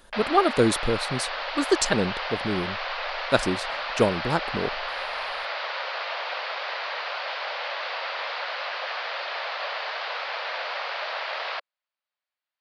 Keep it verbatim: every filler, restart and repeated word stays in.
but one of those persons was the tenant of Moon, that is, John Blackmore.